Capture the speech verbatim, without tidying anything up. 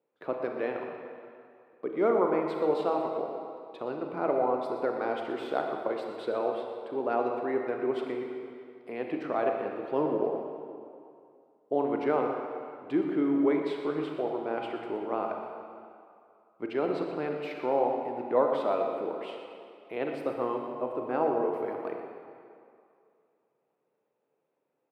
cut them down. But Yoda remains philosophical, telling the Padawans that their masters sacrificed themselves to allow the three of them to escape and to try to end the Clone War. On Vajun, Dooku waits for his former master to arrive. Vajun is a planet strong in the dark side of the Force, and it's the home of the Malraux family.